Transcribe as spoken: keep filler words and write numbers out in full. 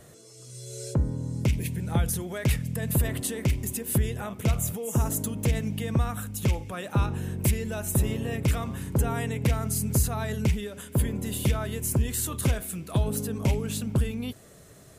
Ich bin also weg, dein Fact-Check ist hier fehl am Platz. Wo hast du denn gemacht? Jo, bei Attilas Telegram. Deine ganzen Zeilen hier find ich ja jetzt nicht so treffend. Aus dem Ocean bring ich